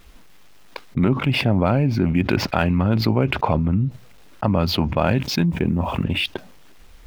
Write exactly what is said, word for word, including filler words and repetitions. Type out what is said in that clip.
Möglicherweise wird es einmal soweit kommen, aber so weit sind wir noch nicht.